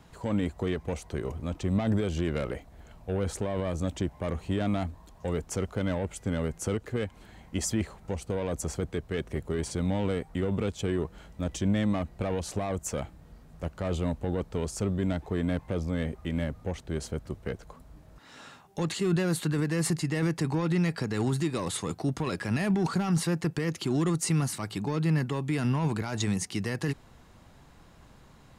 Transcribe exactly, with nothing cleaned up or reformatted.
onih koji je poštuju, znači ma gdje živeli. Ovo je slava znači parohijana, ove crkvene opštine, ove crkve i svih poštovalaca Svete Petke koji se mole i obraćaju. Znači nema pravoslavca, da kažemo pogotovo Srbina, koji ne praznuje i ne poštuje Svetu Petku. Od hiljadu devetsto devedeset devete. godine, kada je uzdigao svoje kupole ka nebu, hram Svete Petke u Urovcima svake godine dobija nov građevinski detalj